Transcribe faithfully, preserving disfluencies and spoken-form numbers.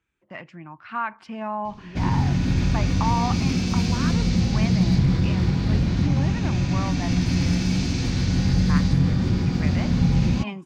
the adrenal cocktail. Yes. Like all, and a lot of women, and like we live in a world that is masculinely driven. And